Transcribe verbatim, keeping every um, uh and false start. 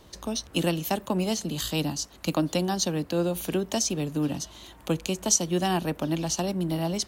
y realizar comidas ligeras que contengan sobre todo frutas y verduras, porque estas ayudan a reponer las sales minerales